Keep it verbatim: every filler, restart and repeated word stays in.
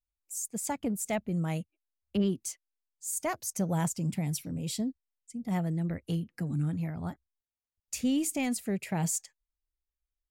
It's the second step in my eight steps to lasting transformation. I seem to have a number eight going on here a lot. T stands for trust.